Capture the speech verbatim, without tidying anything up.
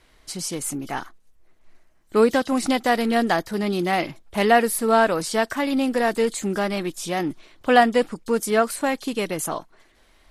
지시했습니다. 로이터 통신에 따르면 나토는 이날 벨라루스와 러시아 칼리닝그라드 중간에 위치한 폴란드 북부 지역 수알키 갭에서